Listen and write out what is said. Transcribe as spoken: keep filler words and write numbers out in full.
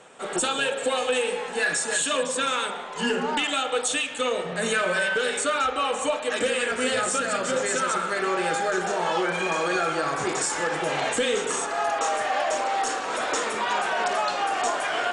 Talent for me. Yes, yes. Showtime. Yeah. Mila Machinko. Hey, yo, hey, the entire motherfucking hey, band. We had such a good time. Such a great audience. Word is born. Word is born. We love y'all. Peace. Word is born. Peace.